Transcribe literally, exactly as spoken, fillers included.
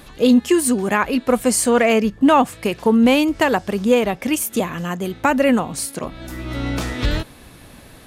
E in chiusura il professor Erich Knopf che commenta la preghiera cristiana del Padre Nostro.